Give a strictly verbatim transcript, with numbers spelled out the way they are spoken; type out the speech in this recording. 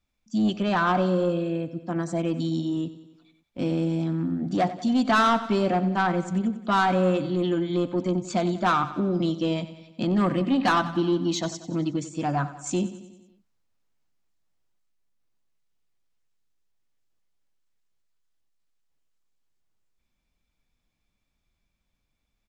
di creare tutta una serie di, ehm, di attività per andare a sviluppare le, le potenzialità uniche e non replicabili di ciascuno di questi ragazzi.